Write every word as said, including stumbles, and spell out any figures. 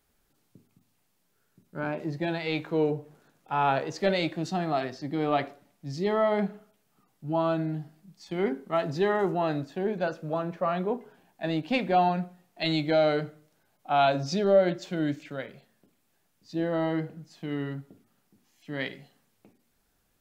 right, is going to equal, uh, it's going to equal something like this. It's going to be like zero, one, two, right? zero, one, two, that's one triangle. And then you keep going and you go uh, zero, two, three. zero, two, three.